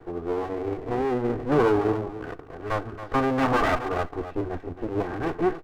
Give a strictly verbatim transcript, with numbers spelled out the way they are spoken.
e io sono innamorato della cucina siciliana e